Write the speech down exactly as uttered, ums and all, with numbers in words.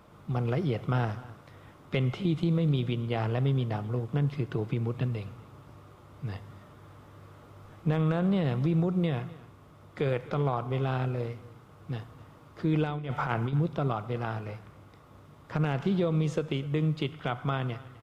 มันละเอียดมากเป็นที่ที่ไม่มีวิญญาณและไม่มีนามรูปนั่นคือตัววิมุตตินั่นเองนะดังนั้นเนี่ยวิมุตติเนี่ยเกิดตลอดเวลาเลยนะคือเราเนี่ยผ่านวิมุตติตลอดเวลาเลยขณะที่โยมมีสติดึงจิตกลับมาเนี่ย